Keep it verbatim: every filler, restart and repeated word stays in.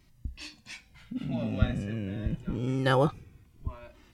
What was it, man? Noah.